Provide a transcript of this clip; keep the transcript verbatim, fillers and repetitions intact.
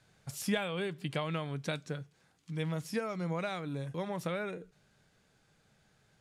Demasiado épica, ¿o no, muchachos? Demasiado memorable. Vamos a ver...